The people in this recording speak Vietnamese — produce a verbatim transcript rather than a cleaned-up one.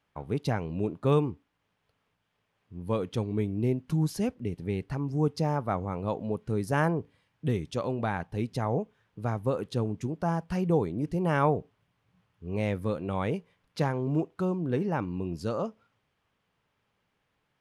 bảo với chàng muộn cơm. Vợ chồng mình nên thu xếp để về thăm vua cha và hoàng hậu một thời gian, để cho ông bà thấy cháu và vợ chồng chúng ta thay đổi như thế nào. Nghe vợ nói, chàng mụn cơm lấy làm mừng rỡ.